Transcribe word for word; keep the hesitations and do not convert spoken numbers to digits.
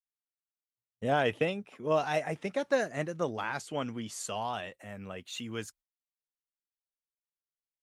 Yeah, I think well, I I think at the end of the last one we saw it and, like, she was